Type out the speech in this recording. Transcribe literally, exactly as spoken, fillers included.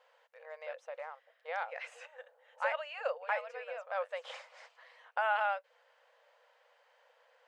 You're in the Upside Down. Yeah. Yes. So I, how about you? What, I what about you? Oh, thank you. Uh,